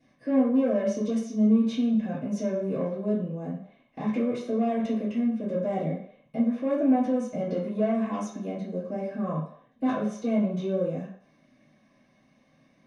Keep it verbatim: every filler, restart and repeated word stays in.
Colonel Wheeler suggested a new chain pump instead of the old wooden one, after which the latter took a turn for the better, and before the month was ended the yellow house began to look like home, notwithstanding Julia.